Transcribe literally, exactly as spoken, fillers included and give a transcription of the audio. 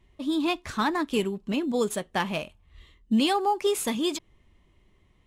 नहीं है खाना के रूप में बोल सकता है। नियमों की सही